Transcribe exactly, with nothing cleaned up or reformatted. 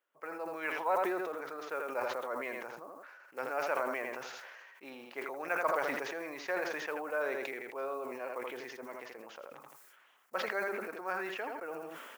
aprendo muy rápido todo lo que son las herramientas, ¿no? Las nuevas herramientas. Y que con una capacitación inicial estoy segura de que puedo dominar cualquier sistema que estén usando. Básicamente lo que tú me has dicho, pero